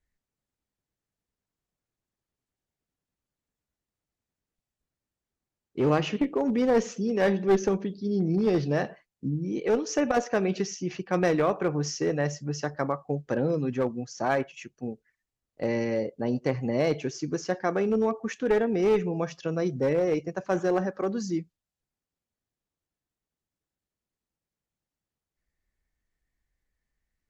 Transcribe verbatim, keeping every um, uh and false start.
Eu acho que combina assim, né? As duas são pequenininhas, né? E eu não sei basicamente se fica melhor para você, né? Se você acaba comprando de algum site, tipo, é, na internet, ou se você acaba indo numa costureira mesmo, mostrando a ideia e tenta fazer ela reproduzir.